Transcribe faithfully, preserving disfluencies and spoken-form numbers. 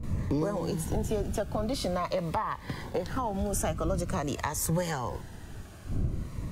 Mm. Well, it's, it's, a, it's a condition, a bar, and how more psychologically as well.